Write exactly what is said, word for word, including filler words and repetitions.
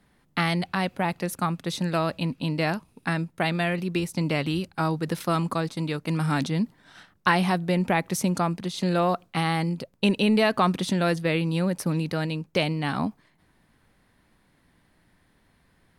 and I practice competition law in India. I'm primarily based in Delhi uh, with a firm called Chandioke and Mahajan. I have been practicing competition law, and in India, competition law is very new. It's only turning ten now.